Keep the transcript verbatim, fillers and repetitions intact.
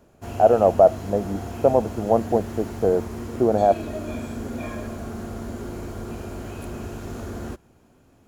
I don't know, about maybe somewhere between one point six to two and a half.